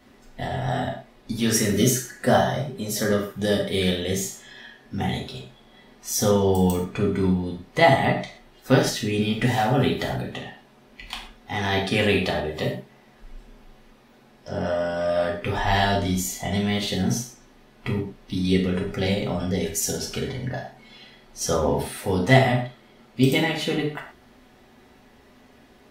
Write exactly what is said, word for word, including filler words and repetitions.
uh, using this guy instead of the A L S mannequin. So to do that, first we need to have a retargeter, an I K retargeter, uh, to have these animations to be able to play on the exoskeleton guy. So for that, we can actually